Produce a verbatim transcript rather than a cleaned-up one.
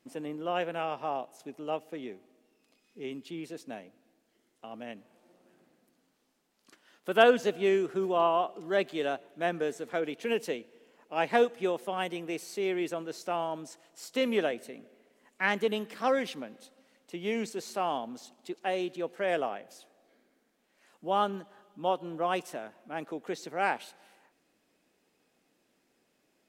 and enliven our hearts with love for you. In Jesus' name, amen. For those of you who are regular members of Holy Trinity, I hope you're finding this series on the Psalms stimulating and an encouragement to use the Psalms to aid your prayer lives. One modern writer, a man called Christopher Ash,